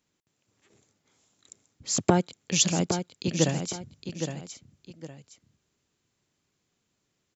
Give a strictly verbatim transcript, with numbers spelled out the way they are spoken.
спать жрать играть играть играть